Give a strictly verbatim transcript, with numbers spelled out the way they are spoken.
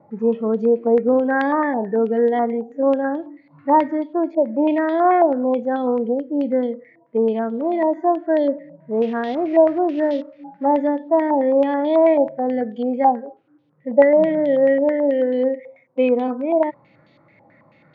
जे हो जे कोई गुना दो गल्ला नी सुना, राज तू छड्डी ना मैं जाऊंगी किधर, तेरा मेरा सफर रहा है जो गुजर, ना जाता है आए पर लगी जा डर, तेरा मेरा